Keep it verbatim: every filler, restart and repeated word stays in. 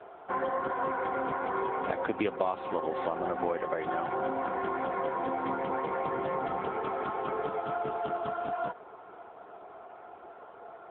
That could be a boss level, so I'm going to avoid it right now.